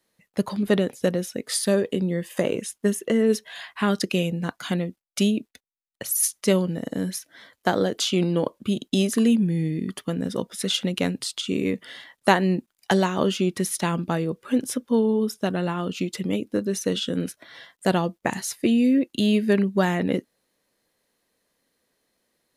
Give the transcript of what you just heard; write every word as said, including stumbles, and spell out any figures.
the confidence that is like so in your face. This is how to gain that kind of deep stillness that lets you not be easily moved when there's opposition against you, that allows you to stand by your principles, that allows you to make the decisions that are best for you, even when it